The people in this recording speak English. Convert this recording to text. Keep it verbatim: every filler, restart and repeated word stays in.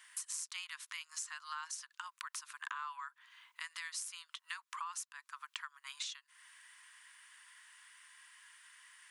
This state of things had lasted upwards of an hour, and there seemed no prospect of a termination.